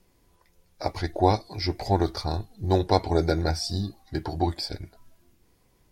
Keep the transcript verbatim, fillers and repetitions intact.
Après quoi je prends le train, non pas pour la Dalmatie, mais pour Bruxelles.